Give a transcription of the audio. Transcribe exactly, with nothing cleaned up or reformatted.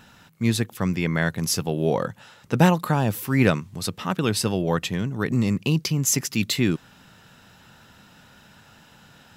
Music from the American Civil War. The Battle Cry of Freedom was a popular Civil War tune written in eighteen sixty-two.